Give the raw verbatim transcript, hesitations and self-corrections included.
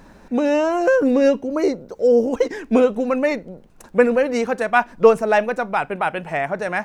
มือมือกูไม่โอ้ยมือกูมันไม่เป็นไม่ดีเข้าใจปะโดนสไลม์ก็จะบาดเป็นบาดเป็นแผลเข้าใจไหม